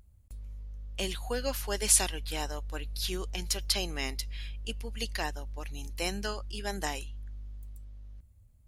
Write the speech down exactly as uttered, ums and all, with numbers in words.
El juego fue desarrollado por Q Entertainment y publicado por Nintendo y Bandai.